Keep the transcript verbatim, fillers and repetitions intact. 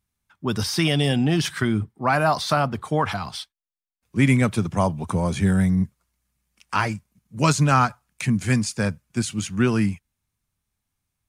with a C N N news crew right outside the courthouse. Leading up to the probable cause hearing, I was not convinced that this was really